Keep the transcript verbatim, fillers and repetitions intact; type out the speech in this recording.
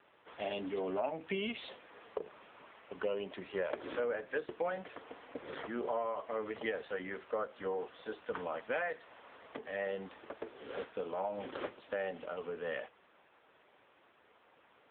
and your long piece will go into here. So at this point you are over here, so you've got your system like that, and with the long stand over there.